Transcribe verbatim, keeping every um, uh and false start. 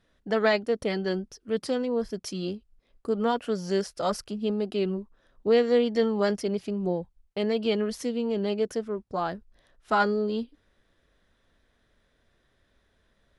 The ragged attendant, returning with the tea, could not resist asking him again whether he didn't want anything more, and again receiving a negative reply. Finally,